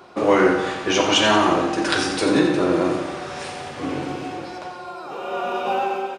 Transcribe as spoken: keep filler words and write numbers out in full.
Les Georgiens étaient très étonnés de,